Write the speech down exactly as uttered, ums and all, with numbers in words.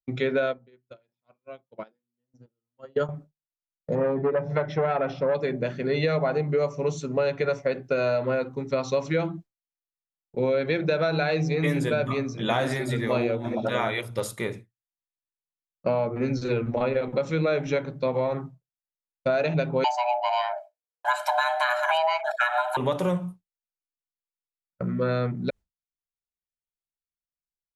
كده بيبدأ يتحرك وبعدين بينزل المَيّة، آآ بيلفّفك شوية على الشواطئ الداخلية وبعدين بيقف في نُص المَيّة كده في حتّة مَيّة تكون فيها صافية، وبيبدأ بقى اللي عايز ينزل ينزل بقى بقى، بينزل، اللي عايز بننزل ينزل المَيّة يعوم وكده بتاع آه. يغطس كده. آه، بننزل المَيّة وبيبقى في life jacket طبعًا، فرحلة كويسة كليوباترا؟ حمام لأ.